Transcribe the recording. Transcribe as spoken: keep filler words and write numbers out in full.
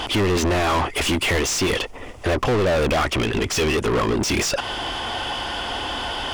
Here it is now, if you care to see it, and I pulled it out of the document and exhibited the Roman Zisa.